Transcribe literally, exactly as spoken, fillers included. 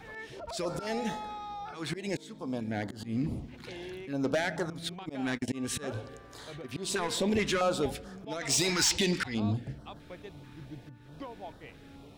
So then I was reading a Superman magazine, and in the back of the Superman magazine it said, if you sell so many jars of Noxzema skin cream,